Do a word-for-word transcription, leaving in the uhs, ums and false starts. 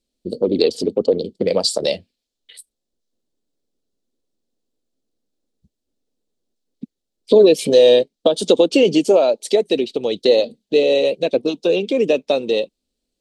ホリデーすることに決めましたね。そうですね。まあちょっとこっちに実は付き合ってる人もいて、で、なんかずっと遠距離だったんで、